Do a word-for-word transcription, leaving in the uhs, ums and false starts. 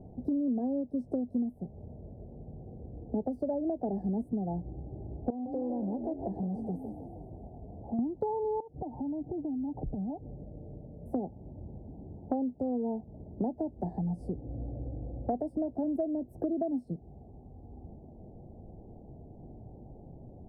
先に前置きしておきます。私が今から話すのは本当はなかった話です。本当にあった話じゃなくて？そう、本当はなかった話。私の完全な作り話。